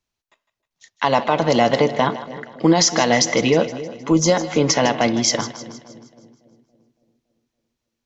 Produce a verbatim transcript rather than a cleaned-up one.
A la part de la dreta, una escala exterior puja fins a la pallissa.